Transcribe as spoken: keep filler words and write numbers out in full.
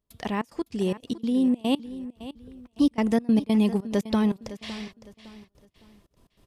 разход ли е или не и как да намеря неговата стойност.